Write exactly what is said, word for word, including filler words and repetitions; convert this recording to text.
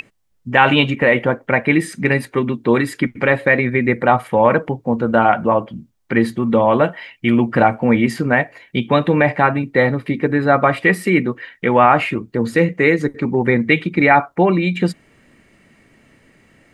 dar linha de crédito para aqueles grandes produtores que preferem vender para fora por conta da- do alto preço do dólar e lucrar com isso, né? Enquanto o mercado interno fica desabastecido. Eu acho, tenho certeza que o governo tem que criar políticas